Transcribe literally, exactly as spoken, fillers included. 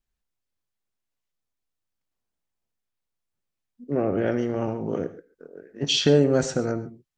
آه، يعني ما هو الشاي مثلًا.